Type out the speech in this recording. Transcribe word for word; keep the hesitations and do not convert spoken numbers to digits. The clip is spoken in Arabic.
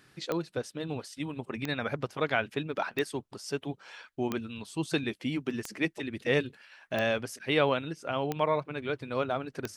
ماليش أوي في أسماء الممثلين والمخرجين، أنا باحب أتفرّج على الفيلم بأحداثه وبقصته وبالنصوص اللي فيه وبالscript اللي بيتقال. آآ بس الحقيقة هو أنا لسه أول مرّة أعرف منّك دلوقتي إن هو اللي عامل Interstellar.